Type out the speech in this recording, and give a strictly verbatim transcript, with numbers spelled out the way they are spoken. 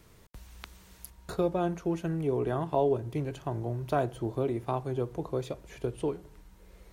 科班出身有良好稳定的唱功，在组合里发挥着不可小觑的作用。